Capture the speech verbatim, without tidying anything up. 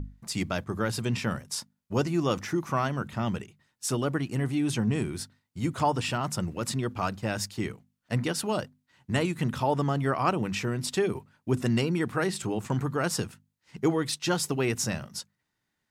To you by Progressive Insurance. Whether you love true crime or comedy, celebrity interviews or news, you call the shots on what's in your podcast queue. And guess what? Now you can call them on your auto insurance too with the Name Your Price tool from Progressive. It works just the way it sounds.